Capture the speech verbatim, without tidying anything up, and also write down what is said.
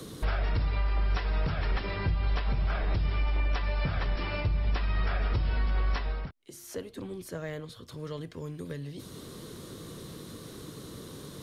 Et salut tout le monde, c'est Ryan, on se retrouve aujourd'hui pour une nouvelle vie.